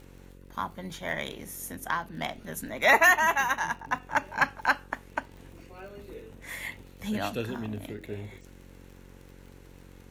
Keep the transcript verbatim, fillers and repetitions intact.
popping cherries since I've met this nigga. Which doesn't mean if you're okay.